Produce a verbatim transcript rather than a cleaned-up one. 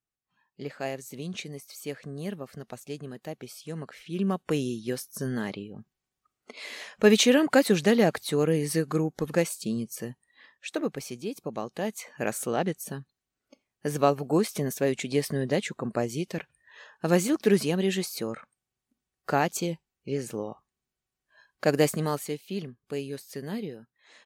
Лихая взвинченность всех нервов на последнем этапе съемок фильма по ее сценарию. По вечерам Катю ждали актеры из их группы в гостинице, чтобы посидеть, поболтать, расслабиться. Звал в гости на свою чудесную дачу композитор, возил к друзьям режиссер. Кате везло. Когда снимался фильм по ее сценарию,